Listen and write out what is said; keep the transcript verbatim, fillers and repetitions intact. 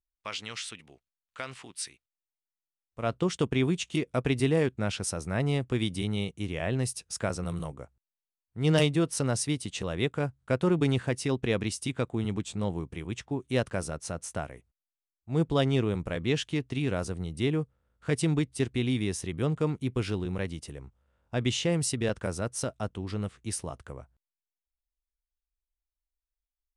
пожнешь судьбу. Конфуций. Про то, что привычки определяют наше сознание, поведение и реальность, сказано много. Не найдется на свете человека, который бы не хотел приобрести какую-нибудь новую привычку и отказаться от старой. Мы планируем пробежки три раза в неделю, хотим быть терпеливее с ребенком и пожилым родителем, обещаем себе отказаться от ужинов и сладкого.